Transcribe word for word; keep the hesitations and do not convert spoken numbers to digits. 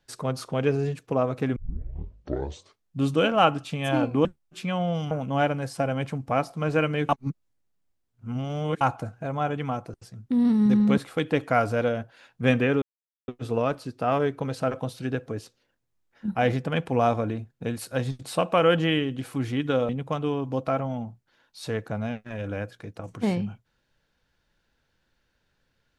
Esconde-esconde, às vezes a gente pulava aquele pasto. Dos dois lados tinha, do outro tinha um, não era necessariamente um pasto, mas era meio que um mata, era uma área de mata, assim. Uhum. Depois que foi ter casa, era vender os lotes e tal e começaram a construir depois. Aí a gente também pulava ali. Eles, a gente só parou de, de fugir da quando botaram cerca, né, elétrica e tal por É. cima.